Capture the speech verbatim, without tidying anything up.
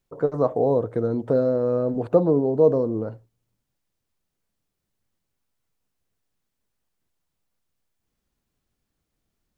كذا حوار كده. انت مهتم بالموضوع ده ولا؟